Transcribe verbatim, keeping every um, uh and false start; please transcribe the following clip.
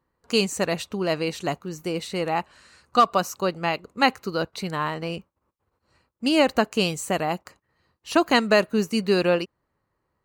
kényszeres túlevés leküzdésére. Kapaszkodj meg, meg tudod csinálni. Miért a kényszerek? Sok ember küzd időről